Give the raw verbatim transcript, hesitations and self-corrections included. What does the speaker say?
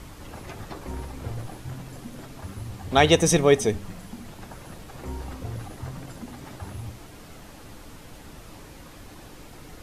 Najděte si dvojici.